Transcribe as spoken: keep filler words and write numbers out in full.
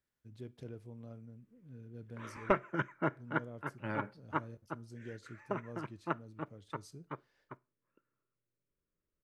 cep telefonlarının e, ve benzeri. Bunlar artık evet. hayatımızın gerçekten vazgeçilmez bir parçası.